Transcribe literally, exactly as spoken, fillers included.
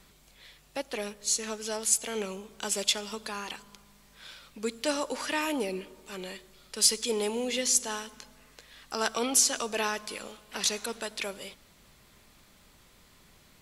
Petr si ho vzal stranou a začal ho kárat. Buď toho uchráněn, pane, to se ti nemůže stát. Ale on se obrátil a řekl Petrovi: